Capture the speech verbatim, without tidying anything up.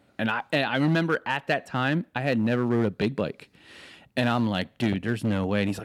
And I and I remember at that time, I had never rode a big bike. And I'm like, dude, there's no way. And he's like,